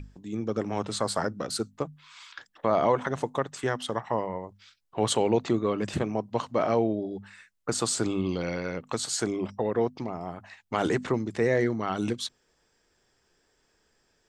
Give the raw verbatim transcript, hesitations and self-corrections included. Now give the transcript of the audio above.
بدل ما هو تسع ساعات بقى ستة. فأول حاجة فكرت فيها بصراحة هو صولاتي وجولاتي في المطبخ بقى، وقصص ال- قصص الحوارات مع مع الإبرون بتاعي ومع اللبس